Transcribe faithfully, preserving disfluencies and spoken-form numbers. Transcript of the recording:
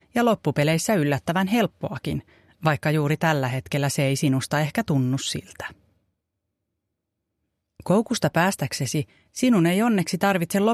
ja loppupeleissä yllättävän helppoakin, vaikka juuri tällä hetkellä se ei sinusta ehkä tunnu siltä. Koukusta päästäksesi sinun ei onneksi tarvitse